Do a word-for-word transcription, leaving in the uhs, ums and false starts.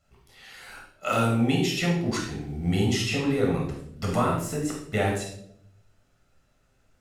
Меньше, чем Пушкин, меньше, чем Лермонтов. двадцать пять